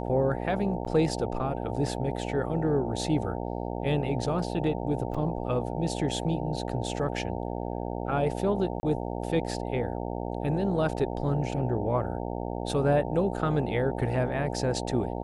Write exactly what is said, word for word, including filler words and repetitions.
for having placed a pot of this mixture under a receiver and exhausted it with a pump of Mister Smeaton's construction. I filled it with fixed air, and then left it plunged under water, so that no common air could have access to it.